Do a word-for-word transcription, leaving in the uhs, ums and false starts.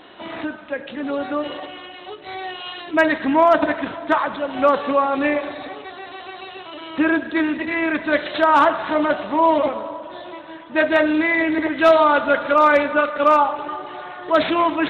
ستك الوذو ملك موتك استعجل لو تواني ترد لديرتك شاهدت مدفون ددليني بجوازك رايد اقرا واشوف